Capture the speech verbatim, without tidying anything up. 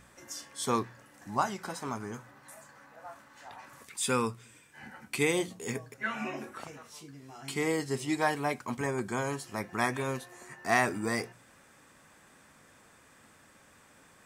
So why you cussing my video? So kids, if, kids, if you guys like I'm playing with guns, like black guns, add red.